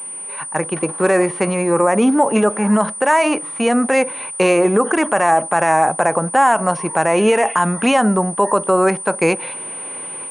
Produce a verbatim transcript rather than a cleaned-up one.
arquitectura, diseño y urbanismo, y lo que nos trae siempre eh, Lucre para, para, para contarnos y para ir ampliando un poco todo esto que